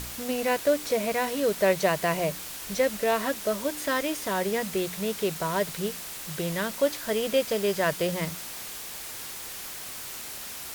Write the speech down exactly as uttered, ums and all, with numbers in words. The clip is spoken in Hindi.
मेरा तो चेहरा ही उतर जाता है जब ग्राहक बहुत सारी साड़ियाँ देखने के बाद भी बिना कुछ खरीदे चले जाते हैं।